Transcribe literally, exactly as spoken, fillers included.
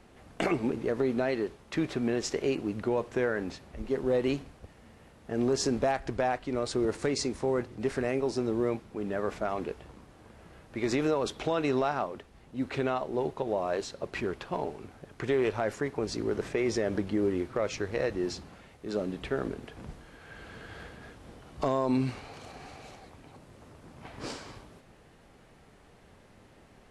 Every night at two, two minutes to eight, we'd go up there and, and get ready and listen back to back, you know, so we were facing forward in different angles in the room. We never found it. Because even though it was plenty loud, you cannot localize a pure tone, particularly at high frequency where the phase ambiguity across your head is, is undetermined. Um,